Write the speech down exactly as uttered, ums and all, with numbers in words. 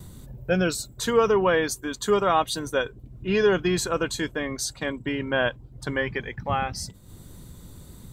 Then there's two other ways, there's two other options that either of these other two things can be met to make it a class